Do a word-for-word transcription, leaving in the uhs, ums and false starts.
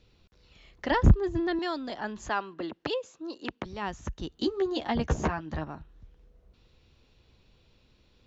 Краснознаменный ансамбль песни и пляски имени Александрова.